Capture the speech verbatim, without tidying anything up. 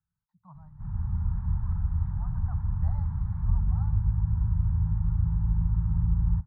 se tornar aí.